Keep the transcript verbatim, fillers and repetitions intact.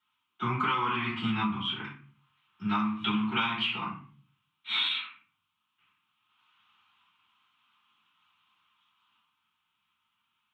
どのくらい割引になるのそれ。なんどのくらいの期間？